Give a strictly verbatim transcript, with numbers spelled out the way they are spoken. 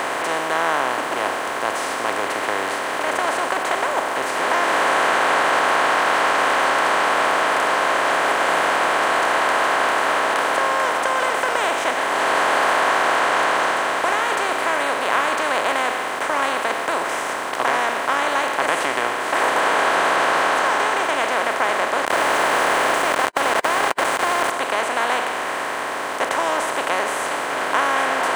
then uh, yeah, that's my go-to phrase. That's also good to know. It's good. It's all information. When I do karaoke, I do it in a private booth. Okay. Um, I like. I bet you do. It's not the only thing I do in a private booth. But I like the small speakers and I like the tall speakers. And